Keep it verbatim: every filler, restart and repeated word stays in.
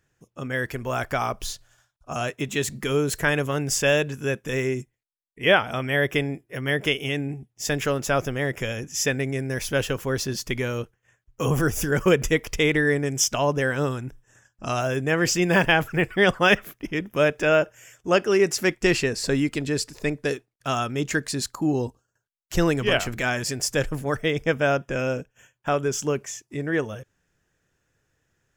American Black Ops, uh, it just goes kind of unsaid that they, yeah, American America in Central and South America sending in their special forces to go overthrow a dictator and install their own. Uh, never seen that happen in real life, dude. But uh, luckily it's fictitious, so you can just think that uh, Matrix is cool, killing a yeah. bunch of guys instead of worrying about uh, how this looks in real life.